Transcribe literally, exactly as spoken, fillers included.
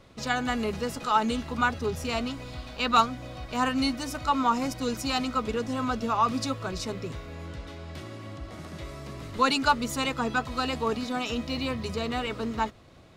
परिचालना निर्देशक अनिल कुमार तुलसियानी एवं यार निर्देशक महेश तुलसियानी विरोध में अभियोग कर बोरिंग विषय कहवाक गले गौरी जड़े इंटेरियर डिजाइनर एवं